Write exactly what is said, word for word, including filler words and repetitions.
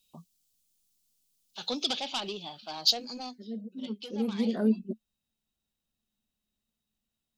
فكنت باخاف عليها، فعشان أنا مسؤولية مسؤولية مركّزة كبيرة معاها. أوي بجد.